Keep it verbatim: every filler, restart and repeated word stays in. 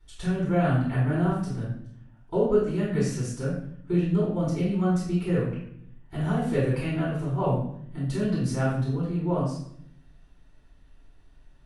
turned round and ran after them, all but the younger sister, who did not want anyone to be killed. And High Feather came out of the hole and turned himself into what he was.